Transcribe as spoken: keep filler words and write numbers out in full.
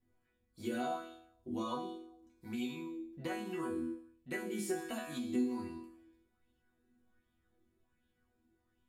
Ya, Waw, Mim, dan Nun, dan disertai dengung.